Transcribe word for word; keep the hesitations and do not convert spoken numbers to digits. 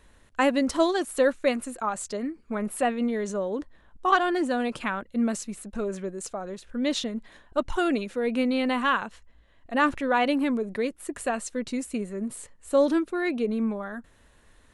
I have been told that Sir Francis Austen, when seven years old, bought on his own account, and must be supposed with his father's permission, a pony for a guinea and a half, and after riding him with great success for two seasons, sold him for a guinea more.